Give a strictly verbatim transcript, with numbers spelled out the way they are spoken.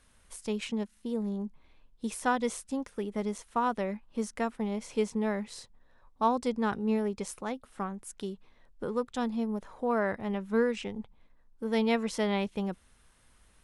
station of feeling, he saw distinctly that his father, his governess, his nurse, all did not merely dislike Vronsky, but looked on him with horror and aversion, though they never said anything about